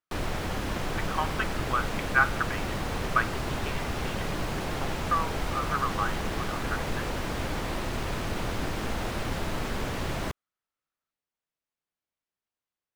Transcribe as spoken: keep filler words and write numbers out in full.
The conflict was exacerbated by communication changes and cultural over-reliance on alternatives.